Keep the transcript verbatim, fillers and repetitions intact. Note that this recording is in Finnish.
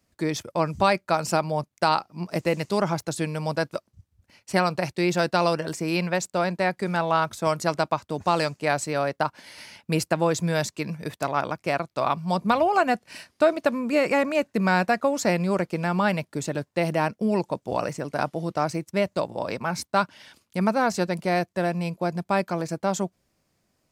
on paikkansa, mutta ettei ne turhasta synny, mutta et siellä on tehty isoja taloudellisia investointeja Kymenlaaksoon. Siellä tapahtuu paljonkin asioita, mistä voisi myöskin yhtä lailla kertoa. Mutta mä luulen, että toi, mitä jäi miettimään, että aika usein juurikin nämä mainekyselyt tehdään ulkopuolisilta ja puhutaan siitä vetovoimasta. Ja mä taas jotenkin ajattelen, niin kuin, että ne paikalliset asukkaat,